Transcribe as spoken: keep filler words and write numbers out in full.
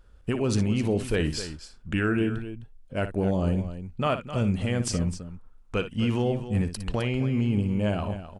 It was an evil face, bearded, aquiline, not unhandsome, but evil in its plain meaning now.